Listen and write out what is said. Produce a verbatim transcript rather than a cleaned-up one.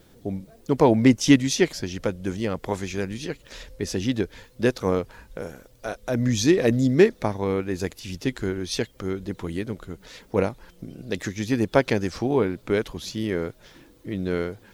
au, non pas au métier du cirque, il ne s'agit pas de devenir un professionnel du cirque, mais il s'agit de, d'être euh, euh, amusé, animé par euh, les activités que le cirque peut déployer. Donc euh, voilà, la curiosité n'est pas qu'un défaut, elle peut être aussi euh, une,